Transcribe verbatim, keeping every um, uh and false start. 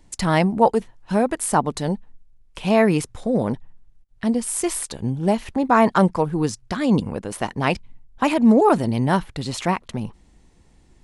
time, what with Herbert Subaltern, Carey's pawn, and a cistern left me by an uncle who was dining with us that night, I had more than enough to distract me.